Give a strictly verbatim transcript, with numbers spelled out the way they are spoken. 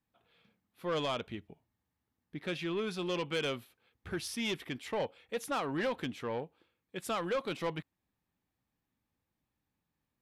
for a lot of people because you lose a little bit of perceived control. It's not real control. It's not real control because